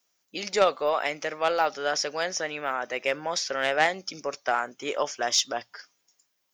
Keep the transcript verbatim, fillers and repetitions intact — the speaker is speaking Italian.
Il gioco è intervallato da sequenze animate che mostrano eventi importanti o flashback.